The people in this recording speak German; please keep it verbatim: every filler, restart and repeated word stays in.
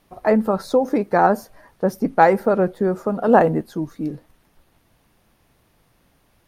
einfach so viel Gas, dass die Beifahrertür von alleine zufiel.